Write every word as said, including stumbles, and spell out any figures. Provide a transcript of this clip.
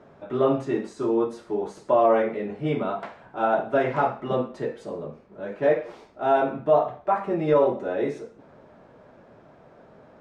blunted swords for sparring in HEMA, uh, they have blunt tips on them, okay? Um, but back in the old days,